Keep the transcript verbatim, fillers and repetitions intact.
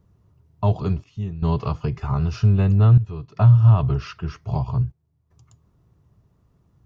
Auch in vielen nordafrikanischen Ländern wird Arabisch gesprochen.